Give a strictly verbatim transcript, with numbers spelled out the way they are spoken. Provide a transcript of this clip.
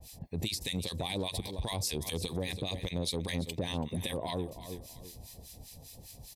These things are biological processes. There's a ramp up and there's a ramp down. There are